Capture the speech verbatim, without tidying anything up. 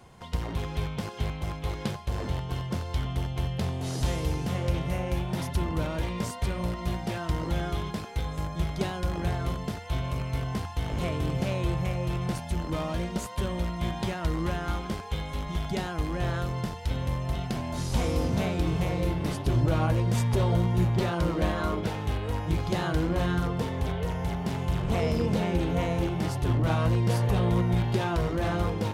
Rolling Stone, you got around, you got around. Hey, hey, hey, Mister Rolling Stone, you got around.